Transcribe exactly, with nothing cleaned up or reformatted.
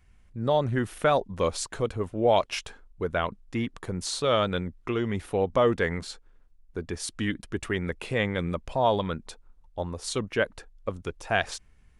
None who felt thus could have watched, without deep concern and gloomy forebodings, the dispute between the King and the Parliament on the subject of the test.